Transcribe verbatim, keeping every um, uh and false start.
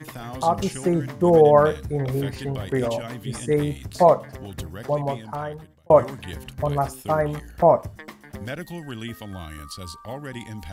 How to say door in Haitian Creole? We say pot. One more time, pot. One last time, pot. Medical Relief Alliance has already impacted